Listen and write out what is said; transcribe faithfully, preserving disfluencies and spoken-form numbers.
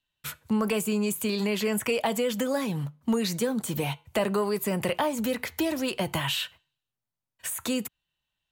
В магазине стильной женской одежды «Лайм». Мы ждем тебя. Торговый центр «Айсберг», первый этаж. Скидки